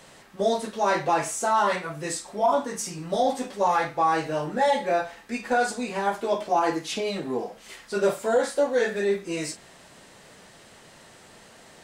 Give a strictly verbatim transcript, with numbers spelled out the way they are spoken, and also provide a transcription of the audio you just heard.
multiplied by sine of this quantity multiplied by the omega, because we have to apply the chain rule. So the first derivative is